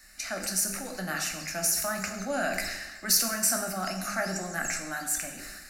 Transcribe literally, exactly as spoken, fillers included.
help to support the National Trust's vital work, restoring some of our incredible natural landscape.